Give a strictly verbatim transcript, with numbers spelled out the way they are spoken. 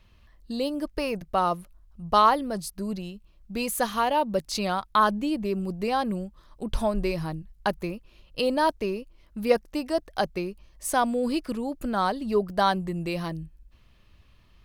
ਲਿੰਗ ਭੇਦਭਾਵ, ਬਾਲ ਮਜ਼ਦੂਰੀ, ਬੇਸਹਾਰਾ ਬੱਚਿਆਂ ਆਦਿ ਦੇ ਮੁੱਦਿਆਂ ਨੂੰ ਉਠਾਉਂਦੇ ਹਨ ਅਤੇ ਇਨ੍ਹਾਂ ਤੇ ਵਿਅਕਤੀਗਤ ਅਤੇ ਸਮੂਹਿਕ ਰੂਪ ਨਾਲ ਯੋਗਦਾਨ ਦਿੰਦੇ ਹਨ।